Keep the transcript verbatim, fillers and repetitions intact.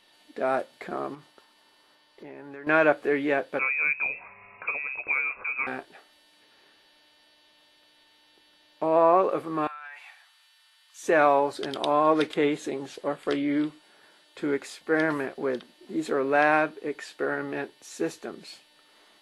dot com, and they're not up there yet, but all of my cells and all the casings are for you to experiment with. These are lab experiment systems.